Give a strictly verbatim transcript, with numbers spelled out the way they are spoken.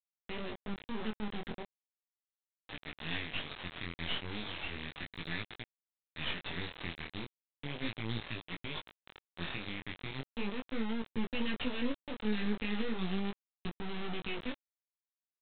C'est naturel, on a l'occasion dans une